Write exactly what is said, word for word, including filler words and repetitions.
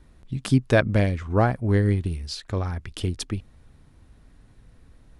You keep that badge right where it is, Calliope Catesby.